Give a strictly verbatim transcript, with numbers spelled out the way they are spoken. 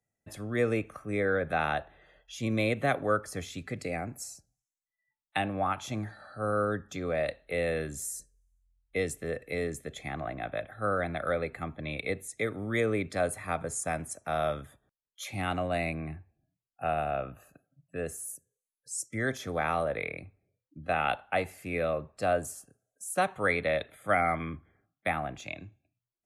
It's really clear that she made that work so she could dance, and watching her do it is is the is the channeling of it. Her and the Early Company. It's it really does have a sense of channeling of this spirituality that I feel does separate it from Balanchine.